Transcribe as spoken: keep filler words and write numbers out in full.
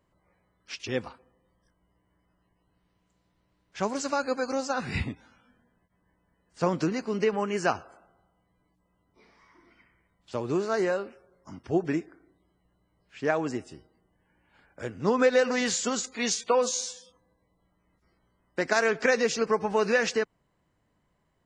Șceva. Și au vrut să facă pe grozavi. S-au întâlnit cu un demonizat. S-au dus la el, în public, și auziți, în numele lui Iisus Hristos, pe care îl crede și îl propovăduiește,